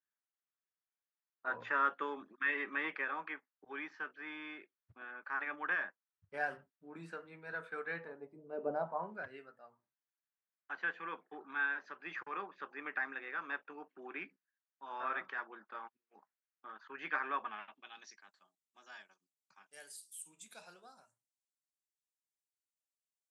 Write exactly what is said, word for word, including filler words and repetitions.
तो अच्छा, तो मैं मैं ये कह रहा हूँ कि पूरी सब्ज़ी अ, खाने का मूड है? यार पूरी सब्ज़ी मेरा फ़ेवरेट है, लेकिन मैं बना पाऊँगा ये बताओ? अच्छा छोड़ो पू मैं सब्ज़ी छोड़ो, सब्ज़ी में टाइम लगेगा, मैं तुमको पूरी और हाँ। क्या बोलता हूँ अ, सूजी का हलवा बना बनाने सिखाता हूँ, मज़ा आएगा खा के। यार सूजी का हलवा?